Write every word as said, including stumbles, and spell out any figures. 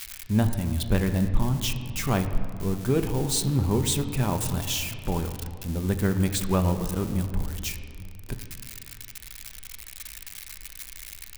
Nothing is better than paunch, tripe, or good wholesome horse or cow flesh boiled in the liquor mixed well with oatmeal porridge.